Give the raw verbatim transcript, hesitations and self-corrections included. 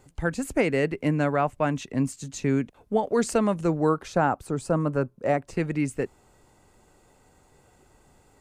participated in the Ralph Bunche Institute. What were some of the workshops or some of the activities that